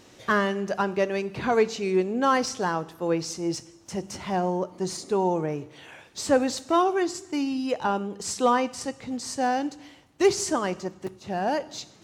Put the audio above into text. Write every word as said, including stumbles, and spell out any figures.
And I'm going to encourage you in nice loud voices to tell the story. So as far as the um, slides are concerned, this side of the church